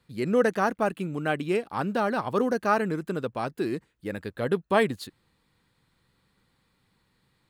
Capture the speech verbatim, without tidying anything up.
என்னோட car parking முன்னாடியே அந்த ஆளு அவரோட காரை நிறுத்துனத பாத்து எனக்கு கடுப்பாயிடுச்சு.